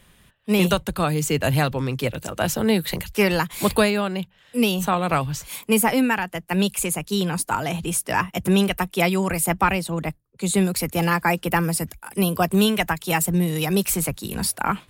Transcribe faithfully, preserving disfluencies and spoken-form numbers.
Niin. niin totta kai siitä helpommin kirjoiteltaisiin. Se on niin yksinkertaisesti. Kyllä. Mutta kun ei ole, niin, niin saa olla rauhassa. Niin sä ymmärrät, että miksi se kiinnostaa lehdistöä. Että minkä takia juuri se parisuhdekysymykset ja nämä kaikki tämmöiset, niin kuin, että minkä takia se myy ja miksi se kiinnostaa.